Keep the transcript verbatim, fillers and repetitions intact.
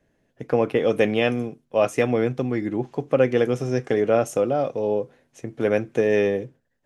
Es como que o tenían o hacían movimientos muy bruscos para que la cosa se descalibrara sola o simplemente